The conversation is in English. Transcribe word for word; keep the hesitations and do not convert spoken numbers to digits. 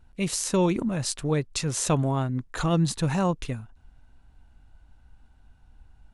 If so, you must wait till someone comes to help you.